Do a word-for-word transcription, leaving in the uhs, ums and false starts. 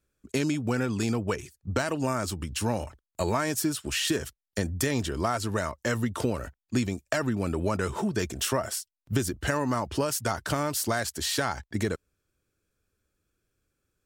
Emmy winner Lena Waithe. Battle lines will be drawn, alliances will shift, and danger lies around every corner, leaving everyone to wonder who they can trust. Visit ParamountPlus.com slash The Chi to get a